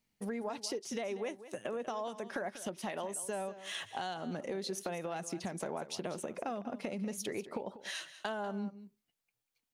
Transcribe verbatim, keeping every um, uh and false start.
rewatch it today with with all of the correct subtitles. So um, it was just funny. The last few times I watched it, I was like, oh, okay, mystery, cool. Um,